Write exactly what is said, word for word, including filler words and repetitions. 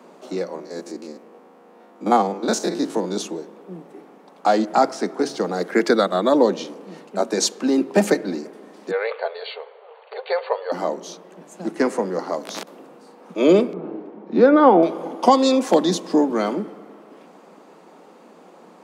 here on earth again. Now, let's take it from this way. Okay. I asked a question, I created an analogy okay. that explained perfectly the reincarnation. You came from your house. Yes, you came from your house. Hmm? You know, coming for this program,